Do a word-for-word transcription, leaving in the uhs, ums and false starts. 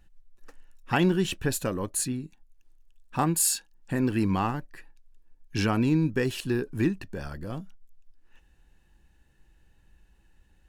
Heinrich Pestalozzi, Hans-Henry Mark, Janine Bächle-Wildberger,